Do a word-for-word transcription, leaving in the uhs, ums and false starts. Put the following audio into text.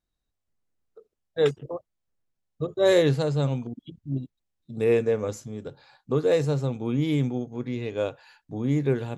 네, 노자의 사상은 무의, 네네 맞습니다. 노자의 사상 무의 무불의해가 무의를